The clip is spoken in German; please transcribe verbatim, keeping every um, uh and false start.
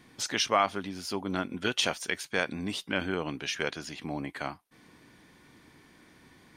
Das Geschwafel dieses sogenannten Wirtschaftsexperten nicht mehr hören, beschwerte sich Monika.